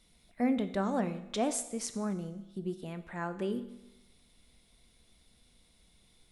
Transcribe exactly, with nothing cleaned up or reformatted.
"Earned a dollar just this morning," he began proudly.